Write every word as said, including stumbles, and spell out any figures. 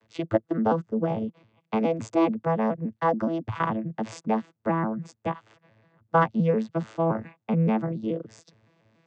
She put them both away, and instead brought out an ugly pattern of snuff brown stuff, bought years before and never used.